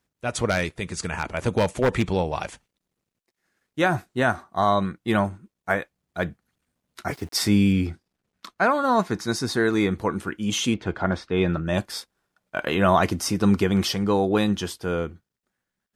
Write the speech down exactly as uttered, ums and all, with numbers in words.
That's what I think is going to happen. I think we'll have four people alive. Yeah, yeah. Um, you know, I, I, I could see. I don't know if it's necessarily important for Ishii to kind of stay in the mix. Uh, you know, I could see them giving Shingo a win just to